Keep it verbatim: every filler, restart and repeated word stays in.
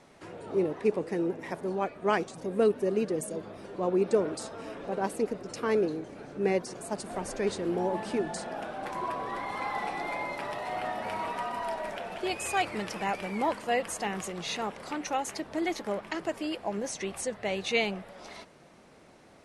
You know, people can have the right to vote their leaders, while we don't. But I think the timing made such a frustration more acute. The excitement about the mock vote stands in sharp contrast to political apathy on the streets of Beijing.